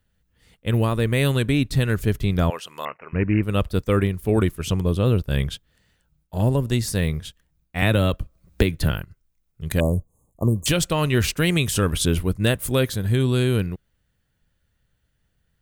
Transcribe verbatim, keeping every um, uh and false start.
And while they may only be ten or fifteen dollars a month, or maybe even up to thirty and forty for some of those other things, all of these things add up big time. Okay? I mean, just on your streaming services with Netflix and Hulu and